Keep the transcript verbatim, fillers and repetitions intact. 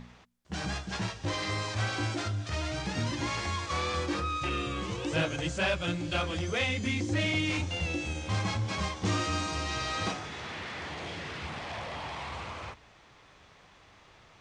seventy-seven W A B C.